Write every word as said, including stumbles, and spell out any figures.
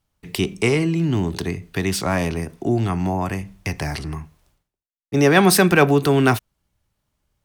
che Egli nutre per Israele un amore eterno. Quindi abbiamo sempre avuto una